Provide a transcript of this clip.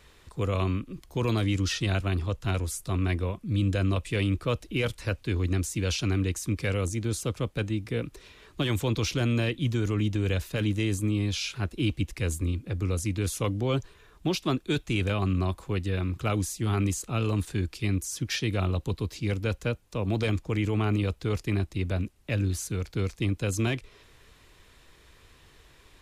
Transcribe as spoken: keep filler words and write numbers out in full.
Akkor a koronavírus járvány határozta meg a mindennapjainkat. Érthető, hogy nem szívesen emlékszünk erre az időszakra, pedig nagyon fontos lenne időről időre felidézni és hát építkezni ebből az időszakból. Most van öt éve annak, hogy Klaus Johannis államfőként szükségállapotot hirdetett. A modernkori Románia történetében először történt ez meg.